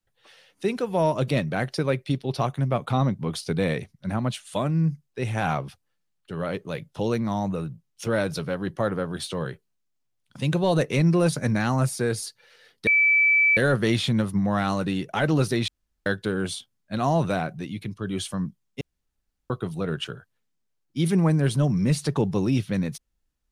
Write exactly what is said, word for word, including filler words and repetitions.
Think of all, again, back to like people talking about comic books today and how much fun they have to write, like pulling all the threads of every part of every story. Think of all the endless analysis, derivation of morality, idolization of characters, and all of that that you can produce from work of literature. Even when there's no mystical belief in its